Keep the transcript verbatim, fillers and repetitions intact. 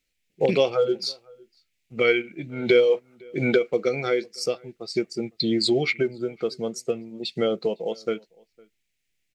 Oder halt, weil in der, in der Vergangenheit Sachen passiert sind, die so schlimm sind, dass man es dann nicht mehr dort aushält.